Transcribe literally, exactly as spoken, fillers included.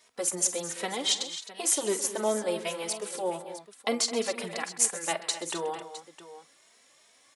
Business being finished, he salutes them on leaving as before, and never conducts them back to the door.